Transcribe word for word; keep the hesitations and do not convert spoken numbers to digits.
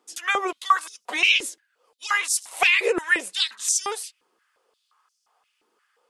Remember the Birth of the Bees? Where he's fagging reads Doctor Seuss?